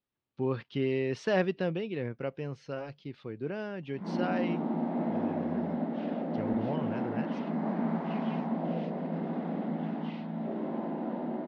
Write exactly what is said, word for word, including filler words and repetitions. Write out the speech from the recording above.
Porque serve também, Guilherme, para pensar que foi Durant, Joe Tsai, é, que é o dono, né, do Nets.